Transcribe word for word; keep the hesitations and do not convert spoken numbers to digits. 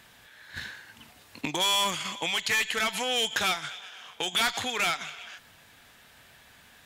ngo umukecuru avuka ugakura